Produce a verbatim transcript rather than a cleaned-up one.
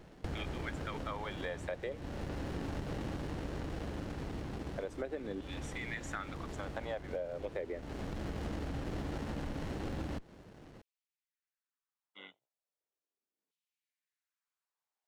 أول ساعتين. أنا سمعت إن السي إن إس عندكم في سنة تانية بيبقى متعب يعني.